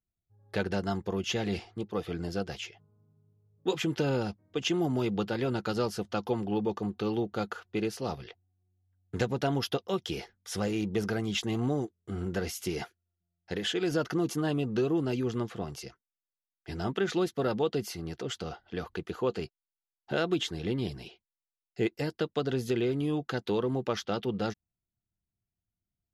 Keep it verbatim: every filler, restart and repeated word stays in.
когда нам поручали непрофильные задачи. В общем-то, почему мой батальон оказался в таком глубоком тылу, как Переславль? Да потому что оки в своей безграничной мудрости решили заткнуть нами дыру на Южном фронте. И нам пришлось поработать не то что легкой пехотой, а обычной линейной. И это подразделению, которому по штату даже